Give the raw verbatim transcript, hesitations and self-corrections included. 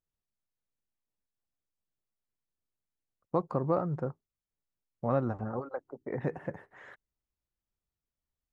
فكر بقى انت، وانا اللي هقول لك.